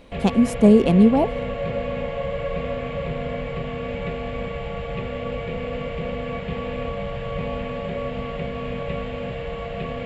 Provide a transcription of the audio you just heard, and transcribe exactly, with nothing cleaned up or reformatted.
Can't you stay anyway?